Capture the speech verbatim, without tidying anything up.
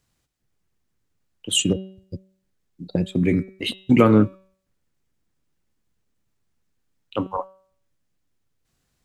dass sie da Zeit verbringen. Nicht zu lange. Aber